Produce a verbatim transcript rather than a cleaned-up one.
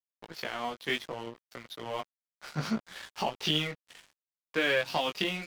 我想要追求怎么说，好听，对，好听